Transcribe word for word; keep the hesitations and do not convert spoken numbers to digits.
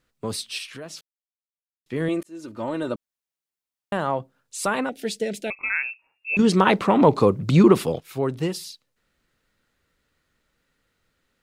most stressful experiences of going to the now, sign up for Stamps dot com. Use my promo code BEAUTIFUL for this